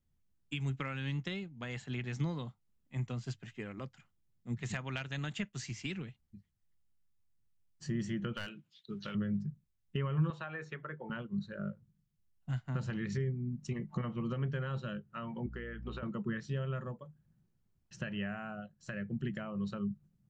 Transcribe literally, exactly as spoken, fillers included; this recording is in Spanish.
y muy probablemente vaya a salir desnudo. Entonces prefiero el otro. Aunque sea volar de noche, pues sí sirve. Sí, sí, total, totalmente. Igual uno sale siempre con algo, o sea, Ajá. o sea salir sin, sin, con absolutamente nada, o sea, aunque, no sé, aunque pudiese llevar la ropa, estaría, estaría complicado, ¿no? O sea,